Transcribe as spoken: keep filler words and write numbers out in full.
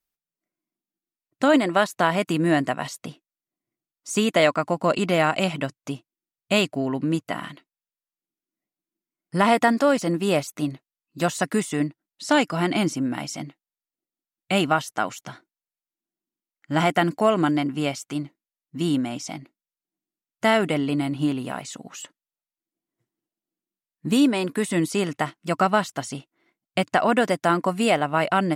Toinen vastaa heti myöntävästi. Siitä, joka koko ideaa ehdotti, ei kuulu mitään. Lähetän toisen viestin, jossa kysyn, saiko hän ensimmäisen. Ei vastausta. Lähetän kolmannen viestin, viimeisen. Täydellinen hiljaisuus. Viimein kysyn siltä, joka vastasi, että odotetaanko vielä vai annetaanko